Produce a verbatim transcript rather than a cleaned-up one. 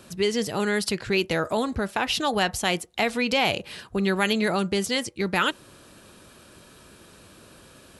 business owners to create their own professional websites every day. When you're running your own business, you're bound